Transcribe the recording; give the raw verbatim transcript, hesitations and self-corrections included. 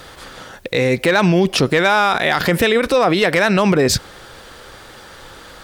Eh, queda mucho, queda eh, Agencia Libre todavía, quedan nombres.